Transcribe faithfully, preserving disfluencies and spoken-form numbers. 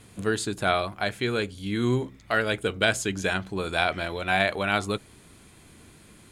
versatile. I feel like you are like the best example of that, man. When I when I was looking